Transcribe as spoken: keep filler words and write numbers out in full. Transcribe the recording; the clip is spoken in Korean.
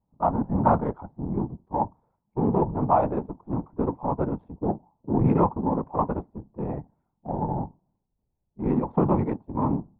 라는 생각을 가진 이후부터 좀 더 그냥 나에 대해서 그냥 그대로 받아들여지고, 오히려 그거를 받아들였을 때 어, 이게 역설적이겠지만